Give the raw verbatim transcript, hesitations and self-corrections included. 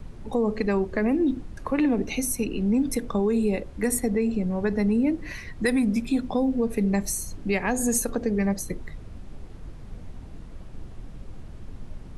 قوة كده. وكمان كل ما بتحسي إن أنتِ قوية جسديًا وبدنيًا، ده بيديكِ قوة في النفس، بيعزّز ثقتِك بنفسِك.